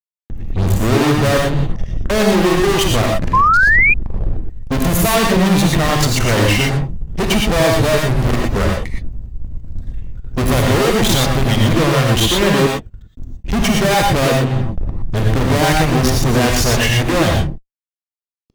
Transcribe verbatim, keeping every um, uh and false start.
Early reverse practice. If you find an easy concentration, hit your pause button and take a break. If I go over something and you don't understand it, hit your back button and go back and listen to that section again.